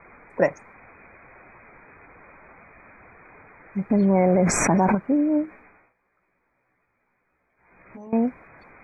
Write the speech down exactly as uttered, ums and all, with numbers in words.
Tres. Déjenme les agarro aquí. Y